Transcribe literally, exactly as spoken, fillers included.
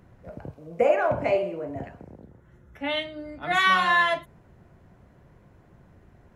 They don't pay you enough. Congrats.